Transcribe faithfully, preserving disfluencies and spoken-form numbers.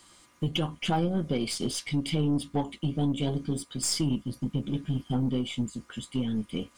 The doctrinal basis contains what evangelicals perceive as the biblical foundations of Christianity.